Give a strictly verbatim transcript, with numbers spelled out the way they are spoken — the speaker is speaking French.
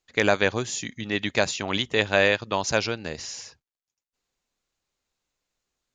qu'elle avait reçu une éducation littéraire dans sa jeunesse.